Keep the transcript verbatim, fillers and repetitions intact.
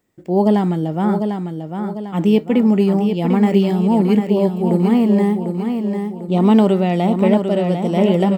போகலாம் அல்லவா போகலாம் அல்லவா அது எப்படி முடியும்? யமன் அறியாம உயிர் போகக்கூடுமா என்ன? யமன் ஒருவேளை கிழப்பருவத்துல இளம்